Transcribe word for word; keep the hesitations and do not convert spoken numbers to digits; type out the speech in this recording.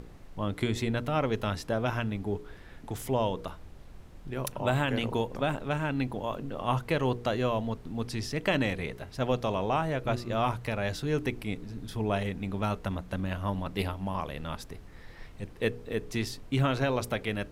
vaan kyllä siinä tarvitaan sitä vähän niin kuin, kuin flowta. Joo, vähän niin kuin, väh, vähän niin kuin ahkeruutta, joo, mutta mut siis sekään ei riitä. Sä voit olla lahjakas mm. ja ahkera ja siltikin sulla ei niin kuin välttämättä mene hommat ihan maaliin asti. Et, et, et siis ihan sellaistakin, että